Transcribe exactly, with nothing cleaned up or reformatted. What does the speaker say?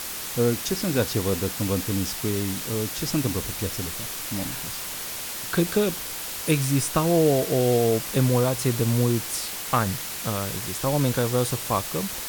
Ce senzație vă dă când vă întâlniți cu ei? Ce se întâmplă pe piață de fapt în momentul ăsta? Cred că exista o, o emulație de mulți ani. Existau oameni care vreau să facă